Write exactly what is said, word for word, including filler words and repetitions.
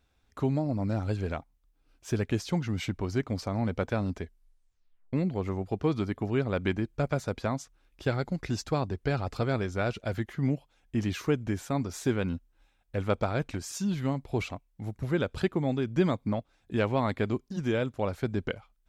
Comment on en est arrivé là? C'est la question que je me suis posée concernant les paternités. Londres, je vous propose de découvrir la B D Papa Sapiens, qui raconte l'histoire des pères à travers les âges avec humour et les chouettes dessins de Sévanie. Elle va paraître le six juin prochain. Vous pouvez la précommander dès maintenant et avoir un cadeau idéal pour la fête des pères.